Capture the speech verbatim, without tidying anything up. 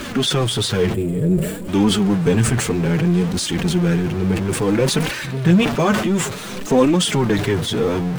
to serve society and those who would benefit from that, and yet the state is a barrier in the middle of all that. So tell me, Parth, you've for almost two decades uh,